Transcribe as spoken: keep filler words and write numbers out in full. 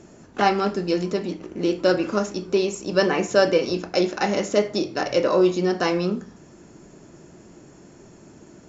timer to be a little bit later because it tastes even nicer than if if I had set it like at the original timing.